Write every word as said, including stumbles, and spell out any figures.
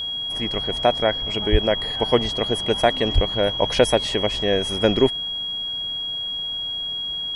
Trochę w Tatrach, żeby jednak pochodzić trochę z plecakiem, trochę okrzesać się właśnie z wędrówki.